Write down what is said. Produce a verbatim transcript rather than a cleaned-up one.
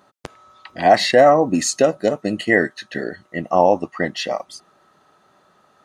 I shall be stuck up in caricature in all the print shops.